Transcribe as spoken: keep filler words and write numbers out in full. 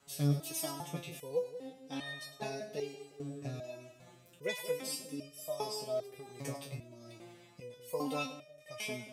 sound to sound twenty-four, and uh, they um, reference the files that I've currently got in my in folder, percussion